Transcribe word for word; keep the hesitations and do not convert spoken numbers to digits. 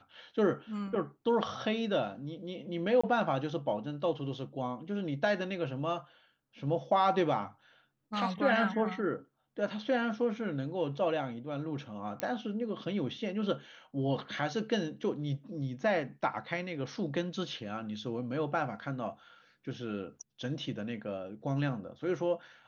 就是就是都是黑的，你你你没有办法就是保证到处都是光，就是你带的那个什么什么花对吧？它虽然说是。对啊，它虽然说是能够照亮一段路程啊，但是那个很有限，就是我还是更就你你在打开那个树根之前啊，你是没有办法看到就是整体的那个光亮的，所以说